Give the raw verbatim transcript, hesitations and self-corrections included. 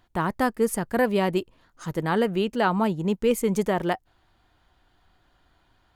தாத்தாக்கு சக்கரை வியாதி, அதனால வீட்ல அம்மா இனிப்பே செஞ்சு தரல.